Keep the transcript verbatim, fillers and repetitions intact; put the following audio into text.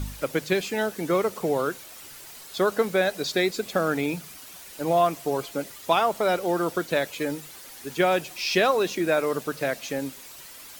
a petitioner can go to court, circumvent the state's attorney and law enforcement, file for that order of protection. The judge shall issue that order of protection.